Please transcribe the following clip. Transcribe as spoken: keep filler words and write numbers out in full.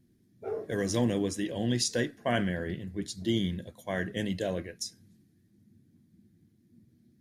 Arizona was the only state primary in which Dean acquired any delegates.